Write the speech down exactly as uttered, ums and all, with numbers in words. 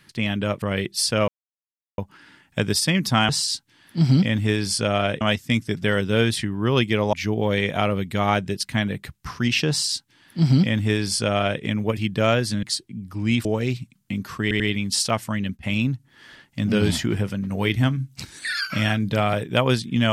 stand upright. So at the same time, mm-hmm. in his, uh, I think that there are those who really get a lot of joy out of a God that's kind of capricious mm-hmm. in his uh, in what he does, and gleeful in creating suffering and pain in those mm. who have annoyed him. And uh, that was, you know,